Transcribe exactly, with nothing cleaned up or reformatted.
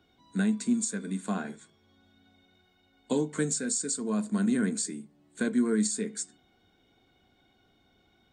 nineteen seventy-five. O Princess Sisawath Maniringsi, February sixth,